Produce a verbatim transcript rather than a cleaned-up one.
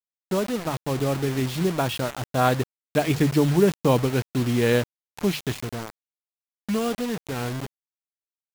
افراد وفادار به رژیم بشار اسد رئیس جمهور سابق سوریه کشته شدند. ناظر جنگ